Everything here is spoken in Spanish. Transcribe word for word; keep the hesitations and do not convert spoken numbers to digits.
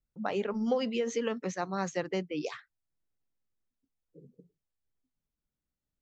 Va a ir muy bien si lo empezamos a hacer desde ya.